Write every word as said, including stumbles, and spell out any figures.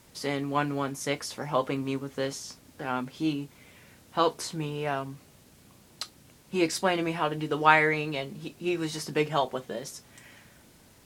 in one one six for helping me with this. Um, he helped me, um, he explained to me how to do the wiring, and he, he was just a big help with this.